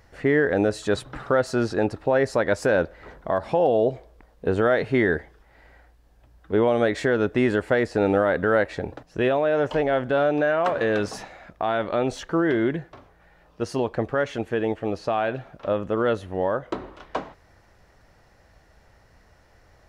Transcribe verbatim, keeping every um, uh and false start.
here, and this just presses into place. Like I said, our hole is right here. We want to make sure that these are facing in the right direction. So the only other thing I've done now is I've unscrewed this little compression fitting from the side of the reservoir.